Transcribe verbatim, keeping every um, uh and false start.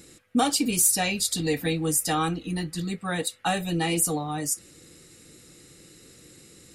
Much of his stage delivery was done in a deliberate over-nasalized